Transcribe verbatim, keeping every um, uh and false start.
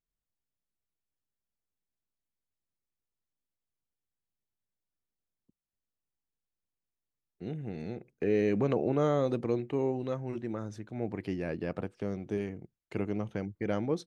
Ujú. Eh, bueno, una de pronto, unas últimas, así como porque ya, ya prácticamente creo que nos tenemos que ir ambos.